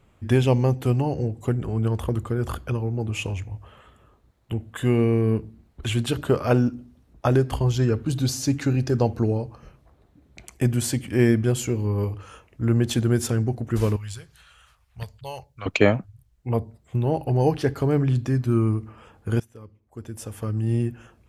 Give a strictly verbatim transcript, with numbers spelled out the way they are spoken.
Déjà maintenant, on, conna- on est en train de connaître énormément de changements. Donc, euh, je vais dire qu'à l- à l'étranger, il y a plus de sécurité d'emploi et, de sécu- et bien sûr, euh, le métier de médecin est beaucoup plus valorisé. Maintenant, Ok. Maintenant, au Maroc, il y a quand même l'idée de rester à côté de sa famille,